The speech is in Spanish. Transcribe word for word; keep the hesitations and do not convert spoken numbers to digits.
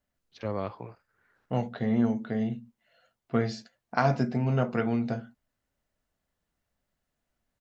trabajo. Ok, ok. Pues, ah, te tengo una pregunta.